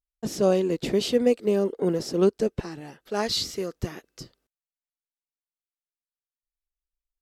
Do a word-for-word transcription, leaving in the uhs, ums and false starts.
Soy Latricia McNeil, una saluta para Flash Seal Tat.